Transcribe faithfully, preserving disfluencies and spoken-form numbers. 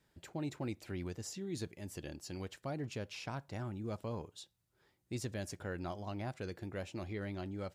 twenty twenty-three with a series of incidents in which fighter jets shot down U F Os. These events occurred not long after the congressional hearing on U F